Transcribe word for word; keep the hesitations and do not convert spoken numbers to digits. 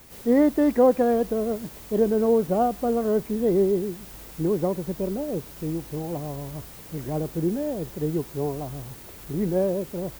était coquette, et elle ne n'osa pas le refuser. Nos autres se permettent, et nous prenons là, galope lui mettre, et nous prenons là, lui mettre.